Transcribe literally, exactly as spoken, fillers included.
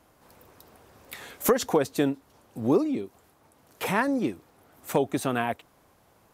First question, will you, can you focus on action